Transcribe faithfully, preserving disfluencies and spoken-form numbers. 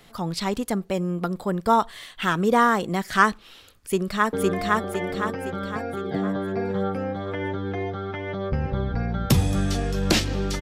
ของใช้ที่จำเป็นบางคนก็หาไม่ได้นะคะสินค้าสินค้าสินค้าสินค้าสินค้า